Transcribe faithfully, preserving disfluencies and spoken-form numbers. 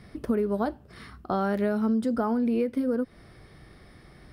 थोड़ी बहुत। और हम जो गाउन लिए थे वो